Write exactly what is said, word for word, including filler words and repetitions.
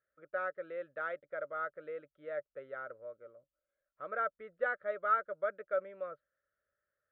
प्रतियोगिताक लेल डाइट करबाक लेल किएक तैयार भऽ गेलहुँ? हमरा पिज्जा खयबाक बड्ड कमी महसूस